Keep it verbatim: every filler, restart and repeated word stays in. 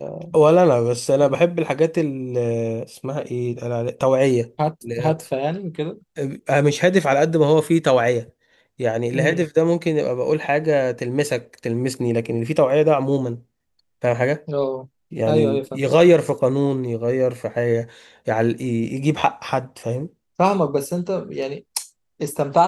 ولا انا، بس انا بحب الحاجات اللي اسمها ايه، اتقال عليها توعيه. هات لا، هادفة يعني كده. أه، مش هادف على قد ما هو فيه توعيه. يعني مم. الهادف ده ممكن يبقى بقول حاجه تلمسك تلمسني، لكن اللي فيه توعيه ده عموما. فاهم حاجه؟ اه. ايوه ايوه يعني فاهم. يغير في قانون، يغير في حاجه، يعني ي- يجيب حق حد. فاهم؟ فاهمك، بس انت يعني استمتعت